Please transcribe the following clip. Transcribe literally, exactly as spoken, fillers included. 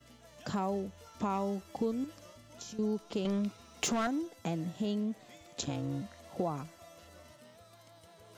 Kau Pao Kun, Chew Keng Chuan, and Heng Cheng Hua.